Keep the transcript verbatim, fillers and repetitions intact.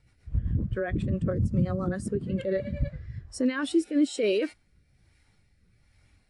direction towards me, Alana, so we can get it. So now she's going to shave.